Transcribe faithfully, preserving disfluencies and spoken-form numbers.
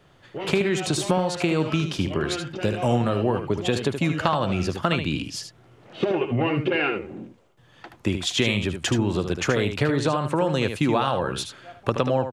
caters to small-scale beekeepers that own or work with just a few colonies of honeybees. Sold at one ten. The exchange of tools of the trade carries on for only a few hours, but the more